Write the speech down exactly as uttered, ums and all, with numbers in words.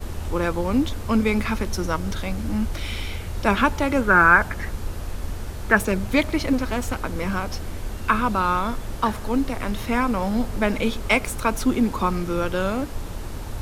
wo der wohnt, und wir einen Kaffee zusammen trinken. Da hat der gesagt, dass er wirklich Interesse an mir hat, aber aufgrund der Entfernung, wenn ich extra zu ihm kommen würde,